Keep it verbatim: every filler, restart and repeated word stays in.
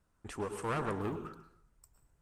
into a forever loop.